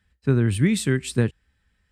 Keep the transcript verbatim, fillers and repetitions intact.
So there's research that